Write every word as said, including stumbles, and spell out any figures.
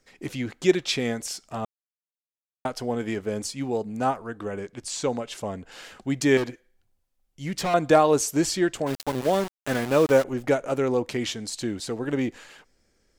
If you get a chance um, out to one of the events, you will not regret it. It's so much fun. We did Utah and Dallas this year, twenty twenty-one, and I know that we've got other locations too. So we're going to be